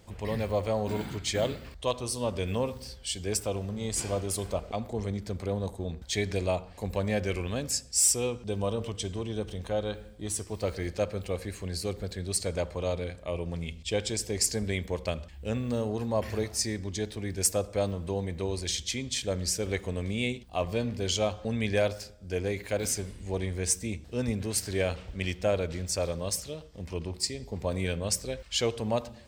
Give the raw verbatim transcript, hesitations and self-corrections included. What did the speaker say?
Polonia va avea un rol crucial. Toată zona de nord și de est a României se va dezvolta. Am convenit împreună cu cei de la compania de rulmenți să demarăm procedurile prin care ei se pot acredita pentru a fi furnizori pentru industria de apărare a României, ceea ce este extrem de important. În urma proiecției bugetului de stat pe anul două mii douăzeci și cinci, la Ministerul Economiei, avem deja un miliard de lei care se vor investi în industria militară din țara noastră, în producție, în companiile noastre și automat